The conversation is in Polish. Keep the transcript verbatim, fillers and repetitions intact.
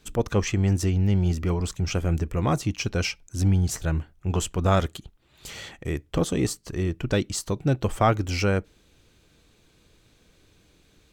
Spotkał się między innymi z białoruskim szefem dyplomacji, czy też z ministrem gospodarki. To, co jest tutaj istotne, to fakt, że